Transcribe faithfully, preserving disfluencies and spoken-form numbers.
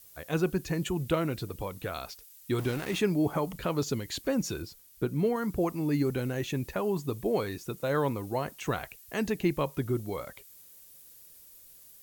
as a potential donor to the podcast. Your donation will help cover some expenses, but more importantly, your donation tells the boys that they are on the right track and to keep up the good work.